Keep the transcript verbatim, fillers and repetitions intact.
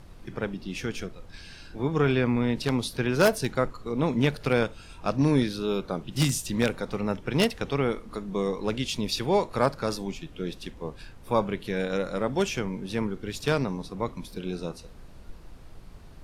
и пробить еще что-то. Выбрали мы тему стерилизации как, ну, некоторые, одну из там пятидесяти мер, которые надо принять, которые как бы логичнее всего кратко озвучить. То есть, типа, фабрики рабочим, землю крестьянам, а собакам стерилизация.